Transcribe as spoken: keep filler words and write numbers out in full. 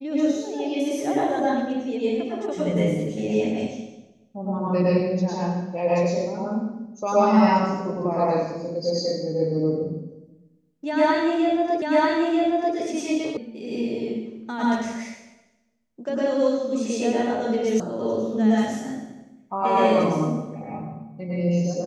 Biliyorsun da yemesi biraz zahmetli bir yemek ama çok lezzetli bir yemek. Tamam, deneyeceğim gerçekten. Şu an hayatımı kurtardı. Çok teşekkür ediyorum. Yani yanına da, yani yanına da şey, e, artık gazozlu bir şeyler alabilirsin olsun dersen. Aa, evet. Tamam.